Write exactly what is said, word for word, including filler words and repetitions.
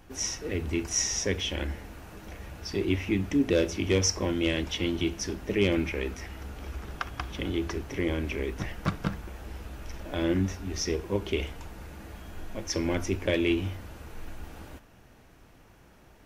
edit section. So if you do that, you just come here and change it to three hundred, change it to three hundred, and you say okay. Automatically